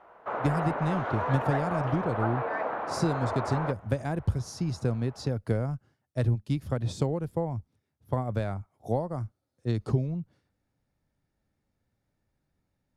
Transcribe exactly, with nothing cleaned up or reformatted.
Vi har lidt nævnt det, men for jer, der lytter derude, sidder måske og tænker, hvad er det præcis, der var med til at gøre, at hun gik fra det sorte får, fra at være rocker, øh, kone,